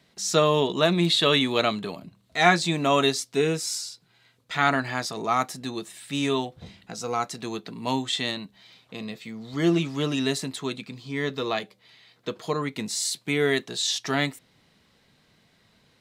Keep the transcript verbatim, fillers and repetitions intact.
So let me show you what I'm doing. As you notice, this pattern has a lot to do with feel, has a lot to do with the motion. And if you really, really listen to it, you can hear the like the Puerto Rican spirit, the strength.